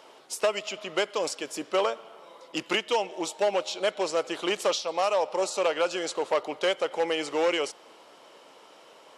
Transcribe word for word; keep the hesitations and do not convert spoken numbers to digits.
Staviću ti betonske cipele i pritom uz pomoć nepoznatih lica šamarao profesora građevinskog fakulteta kome je izgovorio